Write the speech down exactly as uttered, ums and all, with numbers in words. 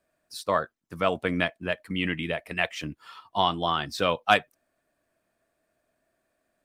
to start developing that that community, that connection online. So I